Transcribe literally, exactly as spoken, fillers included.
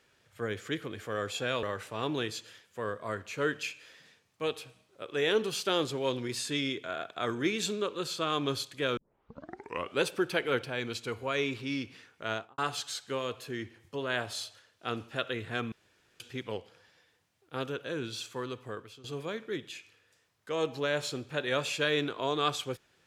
very frequently for ourselves, our families, for our church. But at the end of stanza one, we see a, a reason that the psalmist gives at this particular time as to why he uh, asks God to bless and pity him, people. And it is for the purposes of outreach. God bless and pity us, shine on us with